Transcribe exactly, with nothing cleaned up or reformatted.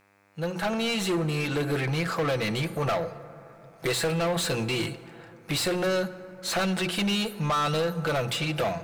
नोंथांनि जिउनि लोगोरिनि खावलायनायनि उनाव बिसोरनाव सोंदि बिसोरनो सानरिखिनि मानो गोनांथि दं।